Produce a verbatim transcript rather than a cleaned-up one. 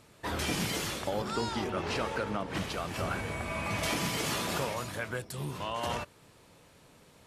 औरतों की रक्षा करना भी जानता है। कौन है बे तू?